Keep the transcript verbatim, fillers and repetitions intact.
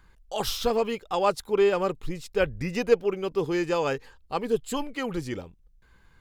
অস্বাভাবিক আওয়াজ করে আমার ফ্রিজটা ডিজেতে পরিণত হয়ে যাওয়ায় আমি তো চমকে উঠেছিলাম!